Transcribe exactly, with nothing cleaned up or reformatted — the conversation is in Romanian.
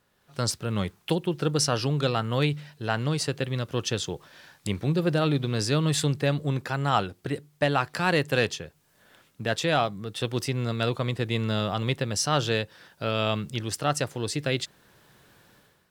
înspre noi. Totul trebuie să ajungă la noi, la noi se termină procesul. Din punct de vedere al lui Dumnezeu, noi suntem un canal pe la care trece. De aceea, cel puțin mi-aduc aminte din anumite mesaje, uh, ilustrația folosită aici